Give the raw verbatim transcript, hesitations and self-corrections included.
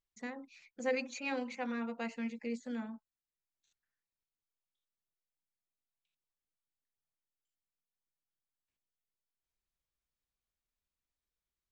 sabe? Não sabia que tinha um que chamava Paixão de Cristo, não.